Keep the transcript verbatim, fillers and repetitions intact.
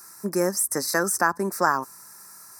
Gifts to show-stopping flowers.